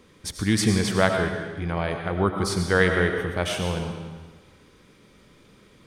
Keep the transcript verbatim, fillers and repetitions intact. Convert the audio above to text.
producing this record, you know, I, I worked with some very, very professional and